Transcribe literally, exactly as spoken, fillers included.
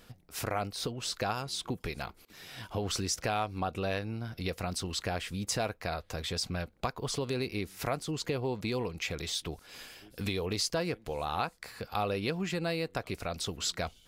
francouzská skupina. Houslistka Madeleine je francouzská Švýcarka, takže jsme pak oslovili i francouzského violončelistu. Violista je Polák, ale jeho žena je taky Francouzka.